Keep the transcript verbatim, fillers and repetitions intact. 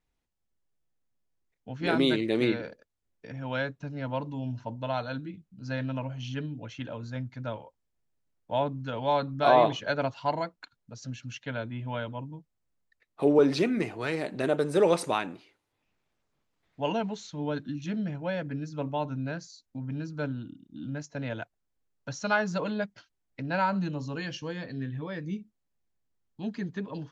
وفي جميل عندك جميل. آه، هوايات تانية برضو مفضلة على قلبي، زي إن أنا أروح الجيم وأشيل أوزان كده و- وأقعد وأقعد بقى إيه، مش اه، قادر أتحرك، بس مش مشكلة، دي هواية برضو. هو الجيم هواية؟ ده انا بنزله غصب عني. والله بص، هو الجيم هواية بالنسبة لبعض الناس، وبالنسبة لناس تانية لأ. بس أنا عايز أقول لك إن أنا عندي نظرية شوية إن الهواية دي ممكن تبقى